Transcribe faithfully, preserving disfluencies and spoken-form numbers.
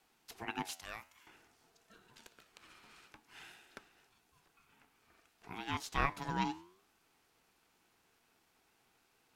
It's a pretty good steal. Pretty good start to the night.